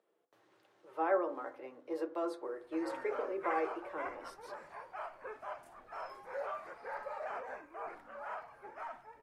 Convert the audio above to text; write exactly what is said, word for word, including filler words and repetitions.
Viral marketing is a buzzword used frequently by economists.